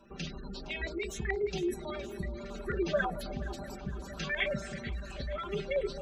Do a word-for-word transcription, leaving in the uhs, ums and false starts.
And we try to use it pretty well. Alright?